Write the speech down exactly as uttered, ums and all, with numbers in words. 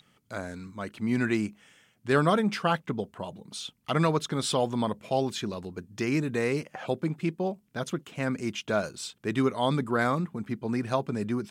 and my community, they're not intractable problems. I don't know what's going to solve them on a policy level, but day-to-day helping people, that's what CAMH does. They do it on the ground when people need help, and they do it